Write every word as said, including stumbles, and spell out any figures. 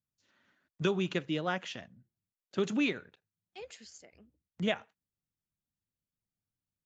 the week of the election. So it's weird. Interesting. Yeah.